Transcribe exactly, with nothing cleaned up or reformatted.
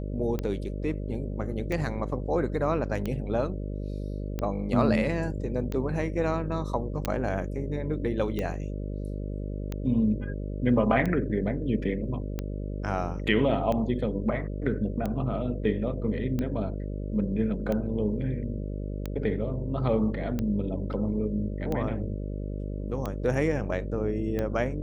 mua từ trực tiếp, những mà những cái thằng mà phân phối được cái đó là toàn những thằng lớn, còn nhỏ ừ. lẻ thì nên tôi mới thấy cái đó nó không có phải là cái, cái nước đi lâu dài. Ừ. Nhưng mà bán được thì bán nhiều tiền đúng không? À. Kiểu là ông chỉ cần bán được một năm đó hả, tiền đó tôi nghĩ nếu mà mình đi làm công ăn lương ấy, cái tiền đó nó hơn cả mình làm công ăn lương cả mấy năm. Đúng rồi, tôi thấy thằng bạn tôi bán